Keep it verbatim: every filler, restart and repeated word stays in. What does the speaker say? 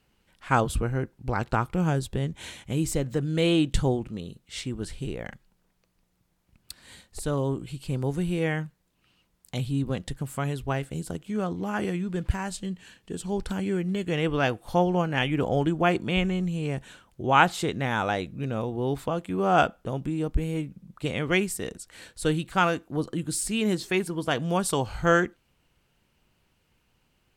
house with her black doctor husband. And he said, the maid told me she was here. So he came over here and he went to confront his wife. And he's like, you're a liar. You've been passing this whole time. You're a nigger. And they were like, hold on now. You're the only white man in here. Watch it now. Like, you know, we'll fuck you up. Don't be up in here getting racist. So he kind of was, you could see in his face, it was like more so hurt.